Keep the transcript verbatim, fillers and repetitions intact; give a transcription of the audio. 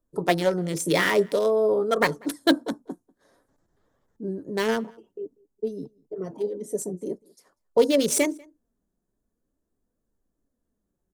compañeros de universidad y todo normal. N nada muy muy llamativo en ese sentido. Oye, Vicen